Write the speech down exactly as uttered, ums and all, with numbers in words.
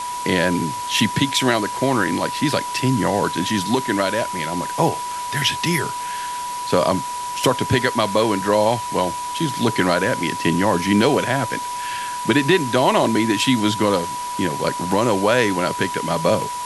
And she peeks around the corner, and like she's like ten yards, and she's looking right at me, and I'm like, oh, there's a deer. So I'm start to pick up my bow and draw. Well, she's looking right at me at ten yards. You know what happened. But it didn't dawn on me that she was going to, you know, like run away when I picked up my bow.